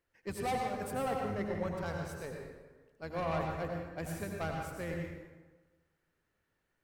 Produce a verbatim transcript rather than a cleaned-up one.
It's like, it's not like we make a one-time mistake. Like, oh, I, I, I sinned by mistake.